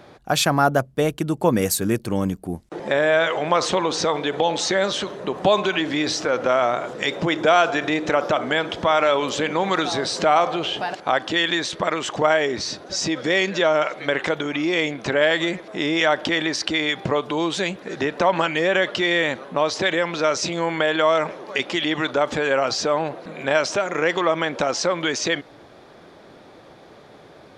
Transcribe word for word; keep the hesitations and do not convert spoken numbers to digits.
a chamada P E C do comércio eletrônico. É uma solução de bom senso do ponto de vista da equidade de tratamento para os inúmeros estados, aqueles para os quais se vende a mercadoria entregue e aqueles que produzem, de tal maneira que nós teremos assim um melhor equilíbrio da federação nesta regulamentação do I C M S.